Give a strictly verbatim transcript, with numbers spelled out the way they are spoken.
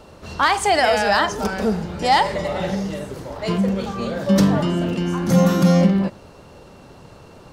I say that yeah, was a rap. Yeah? Yeah.